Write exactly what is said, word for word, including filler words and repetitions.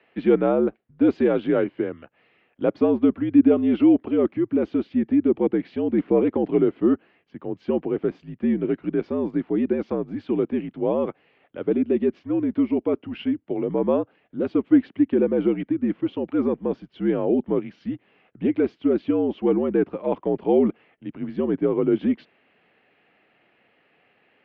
régionale de C H G A F M. L'absence de pluie des derniers jours préoccupe la Société de protection des forêts contre le feu. Ces conditions pourraient faciliter une recrudescence des foyers d'incendie sur le territoire. La vallée de la Gatineau n'est toujours pas touchée pour le moment. La SOFE explique que la majorité des feux sont présentement situés en Haute-Mauricie. Bien que la situation soit loin d'être hors contrôle, les prévisions météorologiques